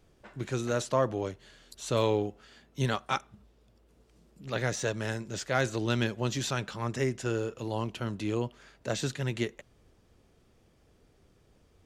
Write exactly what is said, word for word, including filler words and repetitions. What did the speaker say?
because of that Starboy. So, you know, I, like I said, man, the sky's the limit. Once you sign Conte to a long-term deal, that's just going to get